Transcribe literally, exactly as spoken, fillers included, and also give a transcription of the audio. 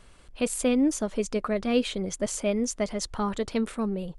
His sins of his degradation is the sins that has parted him from me.